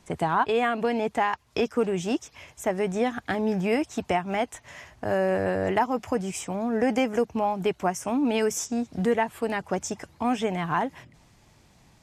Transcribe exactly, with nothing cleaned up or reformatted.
et cetera. Et un bon état écologique, ça veut dire un milieu qui permette euh, la reproduction, le développement des poissons, mais aussi de la faune aquatique en général.